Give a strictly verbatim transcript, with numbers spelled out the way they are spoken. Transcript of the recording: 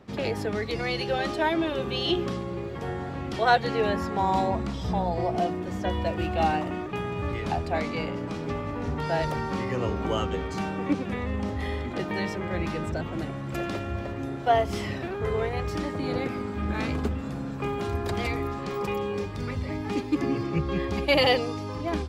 Okay, so we're getting ready to go into our movie. We'll have to do a small haul of the stuff that we got yeah. at Target. But you're gonna love it. it. There's some pretty good stuff in there. But we're going into the theater, right? There. Right there. And yeah.